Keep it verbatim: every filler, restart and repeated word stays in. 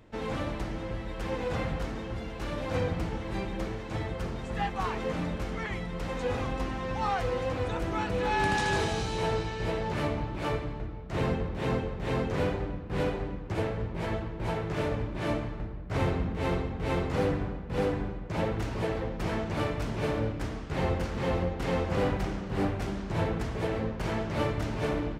Stand by! Three, two, one,